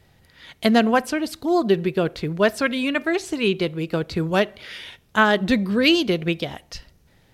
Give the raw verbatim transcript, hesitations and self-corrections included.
And then what sort of school did we go to? What sort of university did we go to? What uh, degree did we get?